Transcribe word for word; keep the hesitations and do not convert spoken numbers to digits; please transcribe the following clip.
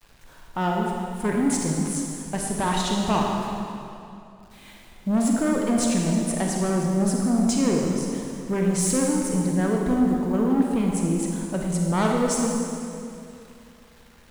of, for instance, a Sebastian Bach. Musical instruments as well as musical materials were his servants in developing the glowing fancies of his marvelously